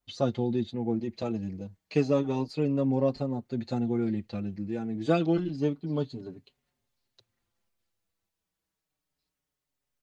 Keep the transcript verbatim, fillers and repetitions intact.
Offside olduğu için o gol de iptal edildi. Keza Galatasaray'ın da Morata'nın attığı bir tane gol öyle iptal edildi. Yani güzel gol, zevkli bir maç izledik.